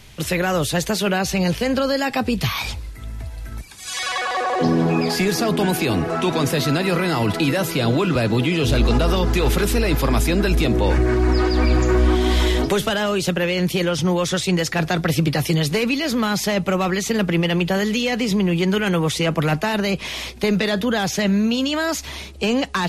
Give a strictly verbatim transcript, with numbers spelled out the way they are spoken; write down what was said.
catorce grados a estas horas en el centro de la capital. Sirsa Automoción, tu concesionario Renault y Dacia Huelva y Bollullos al Condado, te ofrece la información del tiempo. Pues para hoy se prevén cielos nubosos sin descartar precipitaciones débiles, más eh, probables en la primera mitad del día, disminuyendo la nubosidad por la tarde. Temperaturas eh, mínimas en